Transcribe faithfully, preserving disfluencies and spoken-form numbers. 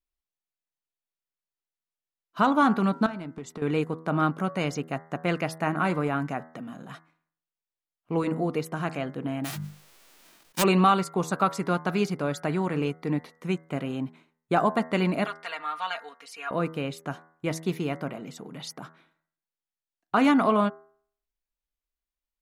Halvaantunut nainen pystyy liikuttamaan proteesikättä pelkästään aivojaan käyttämällä. Luin uutista häkeltyneenä. Olin maaliskuussa kaksituhattaviisitoista juuri liittynyt Twitteriin ja opettelin erottelemaan valeuutisia oikeista ja skifiä todellisuudesta. Ajan oloon